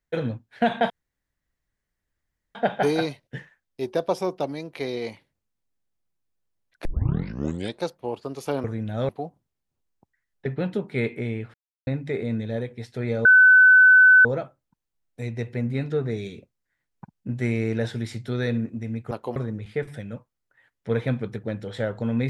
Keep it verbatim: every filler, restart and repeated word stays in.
Eterno. Sí, y te ha pasado también que muñecas por tanto estar en Coordinador. tiempo. Te cuento que eh, justamente en el área que estoy ahora, eh, dependiendo de, de la solicitud de, de mi La com- coordinador, de mi jefe, ¿no? Por ejemplo, te cuento, o sea, cuando me